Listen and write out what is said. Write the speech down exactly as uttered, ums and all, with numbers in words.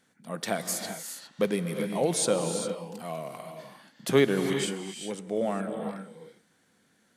or text, but they need it. Also, uh, Twitter, which was born